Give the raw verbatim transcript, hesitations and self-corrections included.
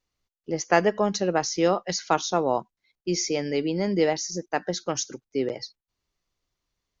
L'estat de conservació és força bo i s'hi endevinen diverses etapes constructives.